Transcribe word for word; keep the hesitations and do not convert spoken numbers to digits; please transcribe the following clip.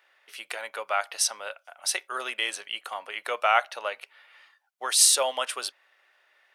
if you kind of go back to some of, I don't say early days of ecom, but you go back to like where so much was